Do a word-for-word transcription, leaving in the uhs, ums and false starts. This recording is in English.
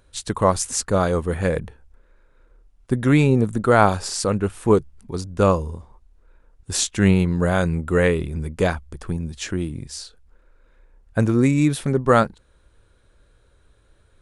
stretched across the sky overhead. The green of the grass underfoot was dull. The stream ran grey in the gap between the trees, and the leaves from the branch